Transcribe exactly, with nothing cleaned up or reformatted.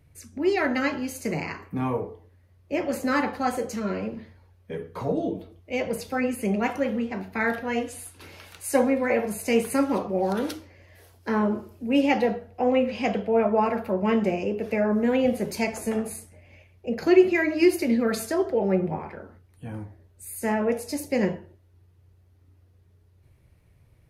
We are not used to that. No. It was not a pleasant time. It was cold. It was freezing. Luckily, we have a fireplace, so we were able to stay somewhat warm. Um, we had to only had to boil water for one day, but there are millions of Texans, including here in Houston, who are still boiling water. Yeah. So it's just been a